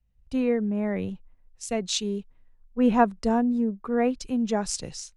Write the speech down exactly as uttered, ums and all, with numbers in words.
"Dear Mary," said she, "we have done you great injustice.